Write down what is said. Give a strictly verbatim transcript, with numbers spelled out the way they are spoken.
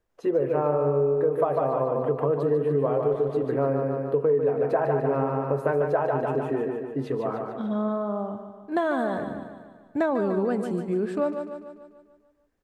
基本上跟发小就朋友之间出去玩，都是基本上都会两个家庭啊或三个家庭出去一起玩。哦，那那我有个问题，比如说